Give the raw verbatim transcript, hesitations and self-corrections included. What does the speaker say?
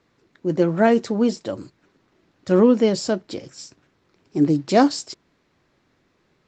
with the right wisdom to rule their subjects in the just